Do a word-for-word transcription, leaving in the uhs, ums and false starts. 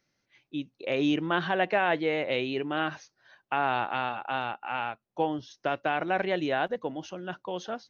y, e ir más a la calle, e ir más a, a, a, a constatar la realidad de cómo son las cosas